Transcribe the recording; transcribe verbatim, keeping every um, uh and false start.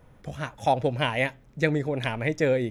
ของผมหายอ่ะยังมีคนหามาให้เจออีก